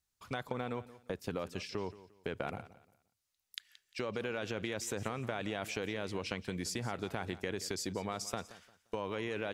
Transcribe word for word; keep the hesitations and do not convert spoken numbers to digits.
نکنن و اطلاعاتش رو ببرن. جابر رجبی از تهران و علی افشاری از واشنگتن دی سی هر دو تحلیلگر سیاسی با ما هستند. با آقای